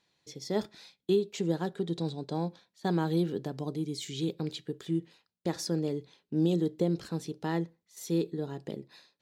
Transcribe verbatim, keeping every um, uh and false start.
nécessaire et tu verras que de temps en temps, ça m'arrive d'aborder des sujets un petit peu plus personnels. Mais le thème principal, c'est le rappel.